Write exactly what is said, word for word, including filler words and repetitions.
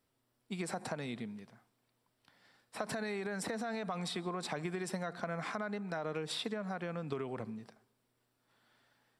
이게 사탄의 일입니다. 사탄의 일은 세상의 방식으로 자기들이 생각하는 하나님 나라를 실현하려는 노력을 합니다.